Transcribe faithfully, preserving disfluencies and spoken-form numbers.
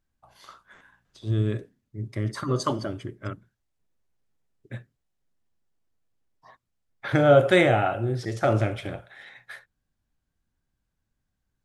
就是嗯感觉唱都唱不上去。嗯，对呀，那谁唱得上去啊？